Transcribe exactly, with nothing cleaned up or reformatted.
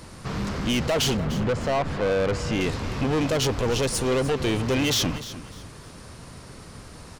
И также ДОСААФ России. Мы будем также продолжать свою работу и в дальнейшем.